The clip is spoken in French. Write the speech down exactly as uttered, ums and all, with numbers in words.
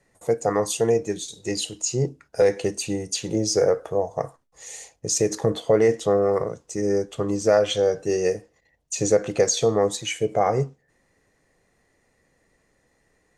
En fait, tu as mentionné des, des outils euh, que tu utilises euh, pour euh, essayer de contrôler ton, tes- ton usage euh, des, de ces applications. Moi aussi, je fais pareil.